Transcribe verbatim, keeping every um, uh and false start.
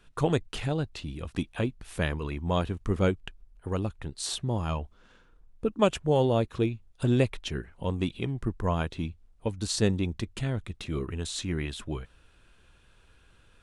comicality of the ape family might have provoked a reluctant smile, but much more likely a lecture on the impropriety of descending to caricature in a serious work.